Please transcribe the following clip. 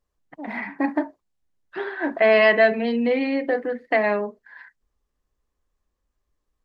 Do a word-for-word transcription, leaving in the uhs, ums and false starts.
Era, menina do céu.